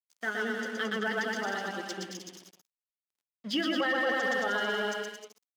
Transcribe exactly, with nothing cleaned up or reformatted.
Signed and ratified between. Duly ratified